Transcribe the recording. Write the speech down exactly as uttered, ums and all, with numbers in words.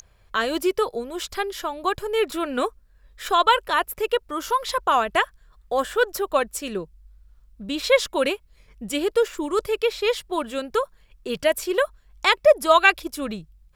আয়োজিত অনুষ্ঠান সংগঠনের জন্য সবার কাছ থেকে প্রশংসা পাওয়াটা অসহ্যকর ছিল, বিশেষ করে যেহেতু শুরু থেকে শেষ পর্যন্ত এটা ছিল একটা জগাখিচুড়ি।